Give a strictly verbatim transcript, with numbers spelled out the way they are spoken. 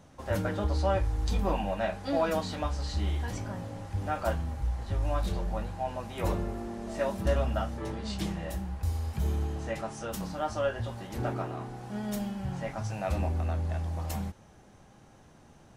やっぱりちょっとそういう気分もね高揚しますし、うん、確かになんか自分はちょっとこう日本の美を背負ってるんだっていう意識で生活すると、それはそれでちょっと豊かな生活になるのかなみたいなところは